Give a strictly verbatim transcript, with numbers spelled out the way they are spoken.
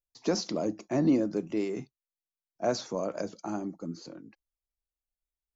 just like any other day as far as I am concerned.